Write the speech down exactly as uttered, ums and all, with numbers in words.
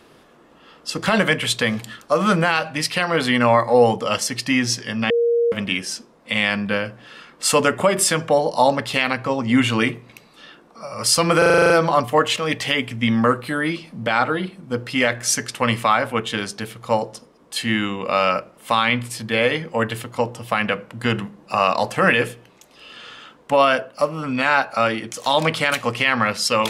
So kind of interesting. Other than that, these cameras, you know, are old, uh, sixties and seventies. And uh, so they're quite simple, all mechanical, usually. Uh, some of them, unfortunately, take the Mercury battery, the P X six twenty-five, which is difficult to uh, find today, or difficult to find a good uh, alternative. But other than that, uh, it's all mechanical cameras, so